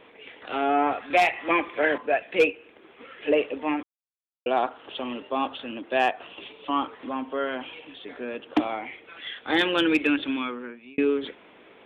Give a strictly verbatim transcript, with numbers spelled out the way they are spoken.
Uh, back bumper, back plate, plate the bumper, block some of the bumps in the back, front bumper. It's a good car. I am going to be doing some more reviews